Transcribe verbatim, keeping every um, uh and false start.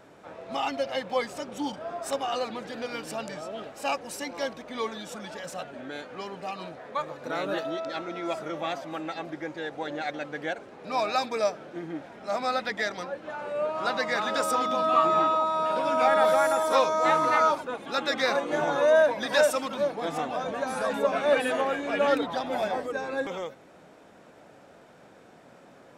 ma ànd ak ay boy chaque jour sama alal man jëndal leen sandis saako cinquante kilos la ñu sulli ci stade bi mais loolu daanu ñi am na ñuy wax revanche mën na am diggante Boy Niang ak Lac de Guiers non lamb la la xam nga Lac de Guiers man Lac de Guiers li des sama dund Lac de Guiers li des sama dund